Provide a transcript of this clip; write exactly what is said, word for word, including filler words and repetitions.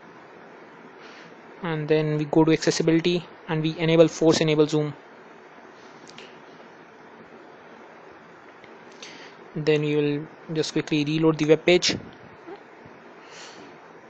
and then we go to accessibility and we enable force enable zoom. Then we will just quickly reload the web page.